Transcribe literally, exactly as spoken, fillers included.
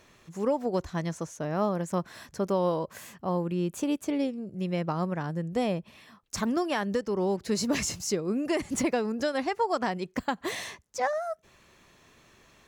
물어보고 다녔었어요. 그래서 저도 어, 우리 칠이칠님의 마음을 아는데 장롱이 안 되도록 조심하십시오. 은근 제가 운전을 해보고 나니까 쭉